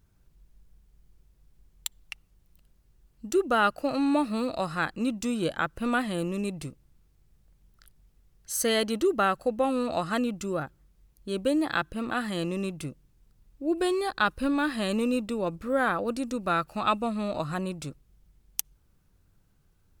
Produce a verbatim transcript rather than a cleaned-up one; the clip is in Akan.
Dubaako mmɔho ɔha ne du yɛ apem ahannu ne du. Sɛ yɛde dubaako bɔ ho ɔha ne du a, yɛbenya apem ahannu ne du. Wobenya apem ahannu ne du wɔ bere a wode dubaako abɔ ho ɔha ne du.